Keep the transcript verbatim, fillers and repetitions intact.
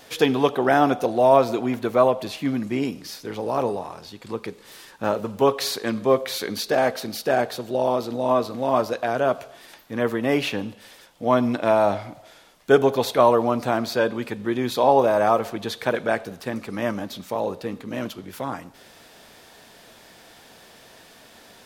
Interesting to look around at the laws that we've developed as human beings. There's a lot of laws. You could look at uh, the books and books and stacks and stacks of laws and laws and laws that add up in every nation. One uh, biblical scholar one time said we could reduce all of that out if we just cut it back to the Ten Commandments and follow the Ten Commandments, we'd be fine.